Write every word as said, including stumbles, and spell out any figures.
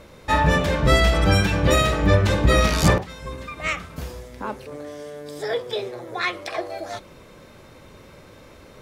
แม่ครับซื้อกินวันใจกว่า